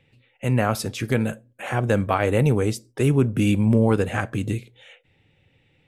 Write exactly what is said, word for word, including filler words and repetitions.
And now, since you're going to have them buy it anyways, they would be more than happy to